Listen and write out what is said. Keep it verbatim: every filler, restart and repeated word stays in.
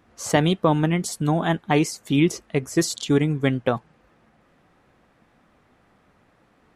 Semi-permanent snow and ice fields exist during winter.